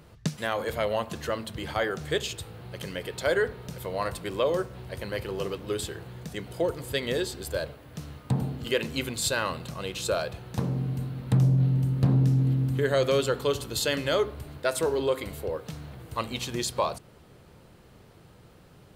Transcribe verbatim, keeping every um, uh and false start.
Now, if I want the drum to be higher pitched, I can make it tighter. If I want it to be lower, I can make it a little bit looser. The important thing is, is that you get an even sound on each side. Hear how those are close to the same note? That's what we're looking for on each of these spots.